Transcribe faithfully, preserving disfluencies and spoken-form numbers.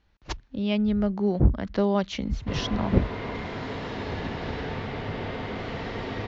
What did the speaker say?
я не могу это очень смешно